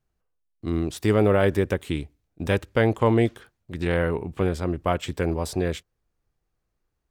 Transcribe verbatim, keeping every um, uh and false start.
Steven Wright je taký deadpan komik, kde úplne sa mi páči ten vlastne